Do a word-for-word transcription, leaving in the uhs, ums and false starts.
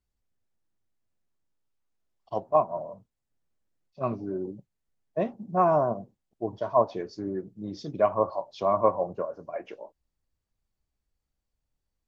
好棒哦！这样子，哎，那我比较好奇的是，你是比较喝红，喜欢喝红酒还是白酒啊？